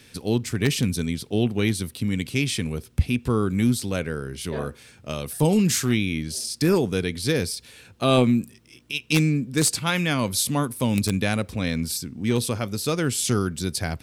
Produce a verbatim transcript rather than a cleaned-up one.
old traditions and these old ways of communication with paper newsletters or yeah. uh, phone trees still that exist. Um, in this time now of smartphones and data plans, we also have this other surge that's happening